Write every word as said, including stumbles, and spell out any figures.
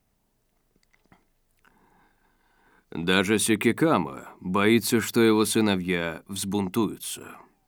Даже Сёкикама боится, что его сыновья взбунтуются.